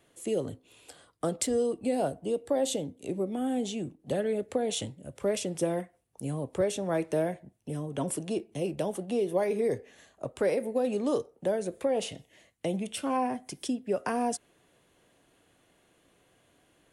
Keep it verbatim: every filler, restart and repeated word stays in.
feeling. Until, yeah, the oppression, it reminds you that the oppression, oppression's there, you know, oppression right there. You know, don't forget, hey, don't forget, it's right here. Oppre- everywhere you look, there's oppression. And you try to keep your eyes